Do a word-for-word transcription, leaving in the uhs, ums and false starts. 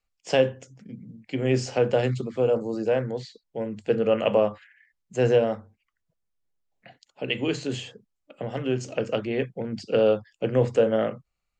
zeitgemäß halt dahin zu befördern, wo sie sein muss. Und wenn du dann aber sehr, sehr halt egoistisch ähm, handelst als A G und äh, halt nur auf deiner